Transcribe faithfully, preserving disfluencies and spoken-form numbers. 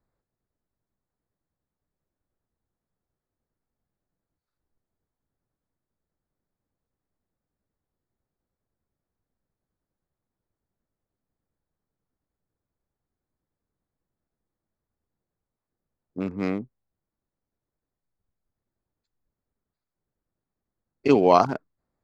Ujú. Igual.